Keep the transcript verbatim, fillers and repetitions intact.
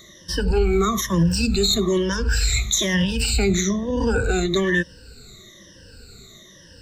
Seconde main, enfin dit de seconde main, qui arrivent chaque jour euh, dans le